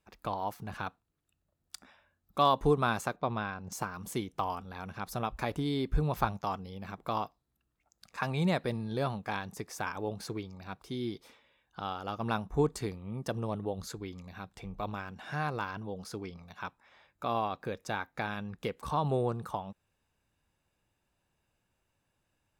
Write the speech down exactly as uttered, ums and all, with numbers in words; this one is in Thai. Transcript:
กอล์ฟนะครับก็พูดมาสักประมาณ สามสี่ ตอนแล้วนะครับสำหรับใครที่เพิ่งมาฟังตอนนี้นะครับก็ครั้งนี้เนี่ยเป็นเรื่องของการศึกษาวงสวิงนะครับที่เอ่อเรากำลังพูดถึงจำนวนวงสวิงนะครับถึงประมาณห้าล้านวงสวิงนะครับก็เกิดจากการเก็บข้อมูลของ